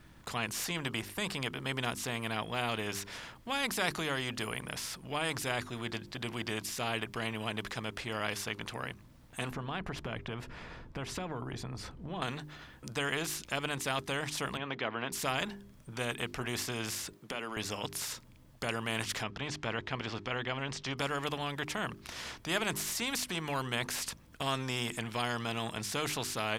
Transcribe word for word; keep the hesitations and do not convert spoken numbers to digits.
clients seem to be thinking it, but maybe not saying it out loud, is, why exactly are you doing this? Why exactly we did, did we decide at Brandywine to become a P R I signatory? And from my perspective, there are several reasons. One, there is evidence out there, certainly on the governance side, that it produces better results. Better managed companies, better companies with better governance do better over the longer term. The evidence seems to be more mixed on the environmental and social side.